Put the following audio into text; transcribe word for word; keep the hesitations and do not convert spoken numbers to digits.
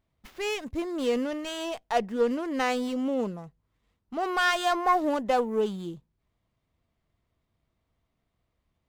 fi mpemienu ne aduonu nan yi mu no moma ye mmɔ ho dawuro yi